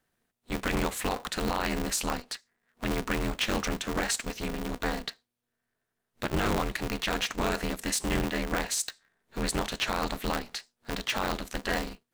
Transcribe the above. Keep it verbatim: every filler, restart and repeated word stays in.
You bring your flock to lie in this light, when you bring your children to rest with you in your bed. But no one can be judged worthy of this noonday rest, who is not a child of light, and a child of the day.